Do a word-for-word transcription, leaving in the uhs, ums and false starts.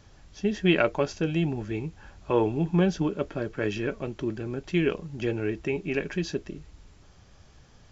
Since we are constantly moving, our movements would apply pressure onto the material, generating electricity.